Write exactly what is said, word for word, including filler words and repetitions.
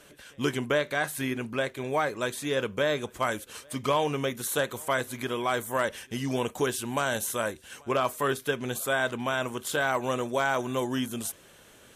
Looking back, I see it in black and white, like she had a bag of pipes to go on and make the sacrifice to get her life right, and you want to question my insight without first stepping inside the mind of a child running wild with no reason to